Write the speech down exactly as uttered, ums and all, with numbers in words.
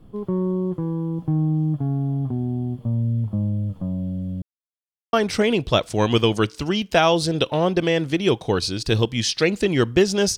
Online training platform with over three thousand on-demand video courses to help you strengthen your business